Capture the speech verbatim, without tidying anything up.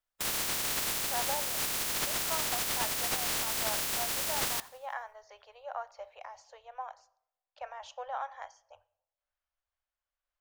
و بله، این کار مستلزم انسان‌دارسازی در نحوه اندازه‌گیری عاطفی از سوی ماست که مشغول آن هستیم.